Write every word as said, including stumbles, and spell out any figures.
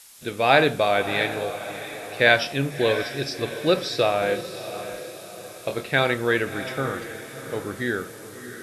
divided by the annual cash inflows. It's the flip side of accounting rate of return over here.